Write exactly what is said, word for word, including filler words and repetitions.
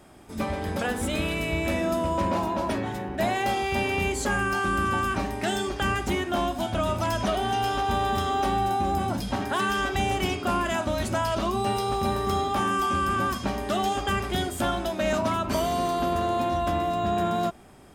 Brasil, deixa cantar de novo o trovador. A Mericória, a luz da lua, toda a canção do meu amor.